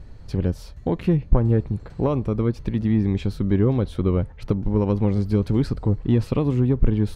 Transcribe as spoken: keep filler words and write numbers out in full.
Сопротивляться. Окей, понятненько. Ладно, то давайте три дивизии мы сейчас уберем отсюда, чтобы была возможность сделать высадку. И я сразу же ее прорисую.